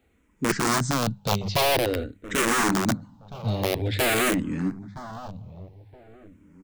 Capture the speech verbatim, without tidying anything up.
我是来自北京的赵亚楠，呃，我是演员。